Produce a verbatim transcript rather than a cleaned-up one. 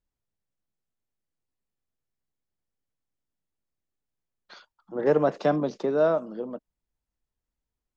من غير ما تكمل كده، من غير ما